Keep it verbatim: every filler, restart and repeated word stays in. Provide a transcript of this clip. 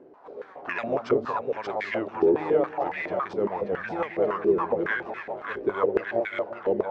Pero muchos, por sentido, por día, por día, que se llama,